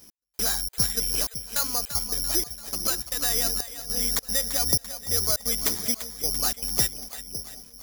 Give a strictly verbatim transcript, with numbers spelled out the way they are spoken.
Nama